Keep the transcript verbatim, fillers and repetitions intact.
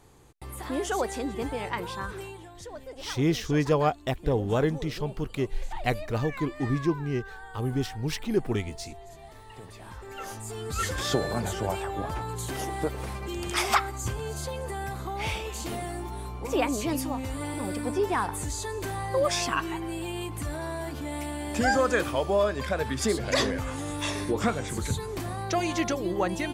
您说我前几天被人暗杀，শেষ হয়ে যাওয়া একটা ওয়ারেন্টি সম্পর্কে এক গ্রাহকের অভিযোগ নিয়ে আমি বেশ মুশকিলে পড়ে গেছি।是我刚才说话太过了。既然你认错，那我就不计较了。多傻呀！听说这陶波你看得比信里还重要，我看看是不是真的。周一至周五晚间。